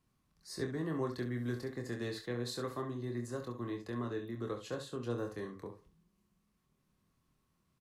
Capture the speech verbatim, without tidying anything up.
Sebbene molte biblioteche tedesche avessero familiarizzato con il tema del libero accesso già da tempo.